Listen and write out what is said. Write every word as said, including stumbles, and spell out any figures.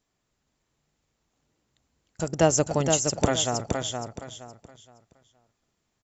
когда закончится прожарка